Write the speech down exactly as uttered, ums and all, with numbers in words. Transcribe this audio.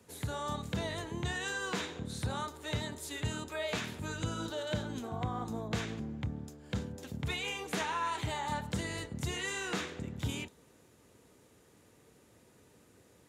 Something new, something to break through the normal. The things I have to do to keep